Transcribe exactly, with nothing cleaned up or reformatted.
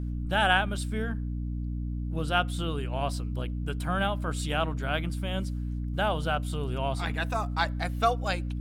that atmosphere was absolutely awesome. Like, the turnout for Seattle Dragons fans, that was absolutely awesome. Like, I thought, I, I felt like